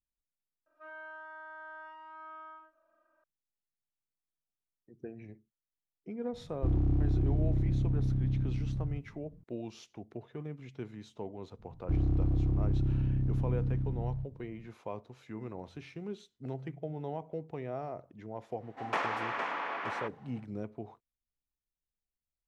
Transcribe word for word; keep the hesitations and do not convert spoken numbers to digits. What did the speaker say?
Entendi. Engraçado, mas eu ouvi sobre as críticas justamente o oposto, porque eu lembro de ter visto algumas reportagens internacionais. Eu falei até que eu não acompanhei de fato o filme, não assisti, mas não tem como não acompanhar de uma forma como quando você geek, né?